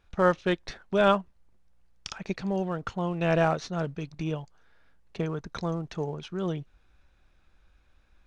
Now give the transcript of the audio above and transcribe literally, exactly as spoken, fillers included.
Perfect. Well, I could come over and clone that out. It's not a big deal. Okay, with the clone tool, it's really